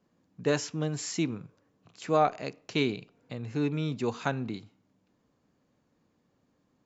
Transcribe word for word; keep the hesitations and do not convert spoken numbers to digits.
Desmond Sim, Chua Ek Kay and Hilmi Johandi